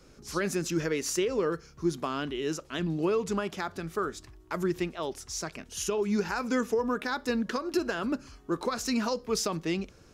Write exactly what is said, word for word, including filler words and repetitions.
For instance, you have a sailor whose bond is, I'm loyal to my captain first, everything else second. So you have their former captain come to them requesting help with something,